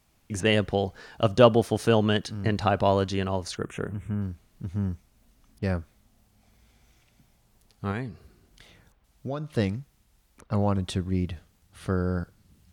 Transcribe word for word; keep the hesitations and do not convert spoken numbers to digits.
example of double fulfillment mm. and typology in all of Scripture. Mm-hmm. Mm-hmm. Yeah. All right. One thing I wanted to read for